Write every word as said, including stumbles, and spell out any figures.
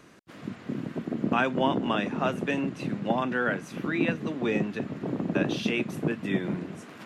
I want my husband to wander as free as the wind that shapes the dunes.